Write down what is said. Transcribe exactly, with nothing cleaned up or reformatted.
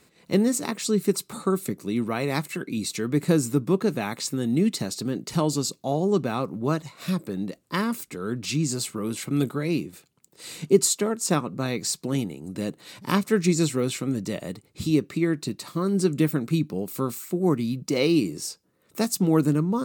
And this actually fits perfectly right after Easter because the book of Acts in the New Testament tells us all about what happened after Jesus rose from the grave. It starts out by explaining that after Jesus rose from the dead, he appeared to tons of different people for forty days. That's more than a month.